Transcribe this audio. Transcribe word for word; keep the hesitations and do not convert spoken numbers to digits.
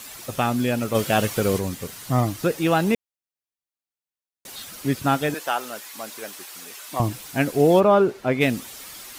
Family అన్నట్టు ఒక character ఎవరు ఉంటారు. సో ఇవన్నీ విచ్ నాకైతే చాలా మంచిగా అనిపిస్తుంది. And overall again